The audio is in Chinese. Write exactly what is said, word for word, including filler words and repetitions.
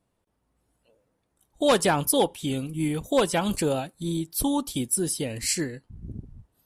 获奖作品与获奖者以粗体字显示。